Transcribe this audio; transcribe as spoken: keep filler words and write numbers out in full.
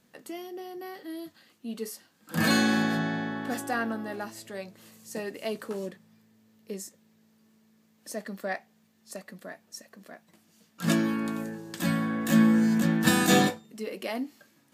you just press down on the last string, so the A chord is second fret, second fret, second fret. Do it again.